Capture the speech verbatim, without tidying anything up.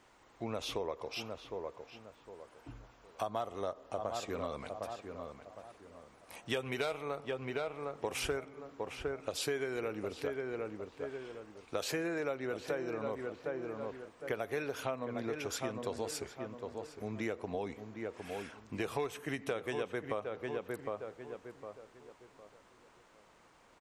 una sola cosa, una sola cosa, una sola cosa. Amarla apasionadamente, apasionadamente. Y admirarla, y admirarla por ser, por ser la sede de la libertad, la sede de la libertad, la sede de la libertad y del honor, que en aquel lejano mil ochocientos doce, un día como hoy, un día como hoy, dejó escrita aquella Pepa, aquella Pepa, aquella Pepa.